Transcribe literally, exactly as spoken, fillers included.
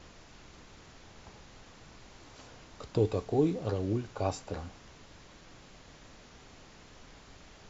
кто такой рауль кастро